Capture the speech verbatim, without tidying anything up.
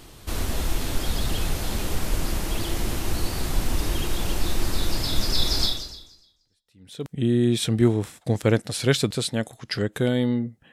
И съм бил в конферентна среща с няколко човека и